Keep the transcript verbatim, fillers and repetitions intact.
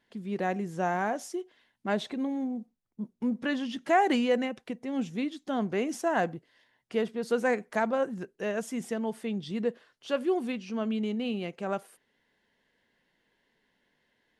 que viralizasse, mas que não me prejudicaria, né? Porque tem uns vídeos também, sabe? Que as pessoas acabam, é, assim, sendo ofendidas. Tu já viu um vídeo de uma menininha que ela